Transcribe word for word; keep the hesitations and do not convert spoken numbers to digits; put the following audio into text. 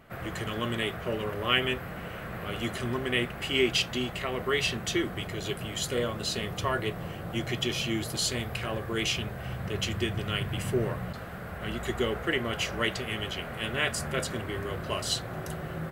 You can eliminate polar alignment. Uh, you can eliminate P H D calibration too, because if you stay on the same target, you could just use the same calibration that you did the night before. Uh, you could go pretty much right to imaging, and that's that's going to be a real plus.